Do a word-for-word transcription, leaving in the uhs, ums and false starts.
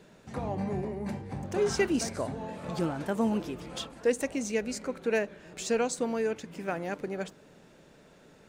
Komu? To jest zjawisko. Jolanta Wąłąkiewicz. To jest takie zjawisko, które przerosło moje oczekiwania, ponieważ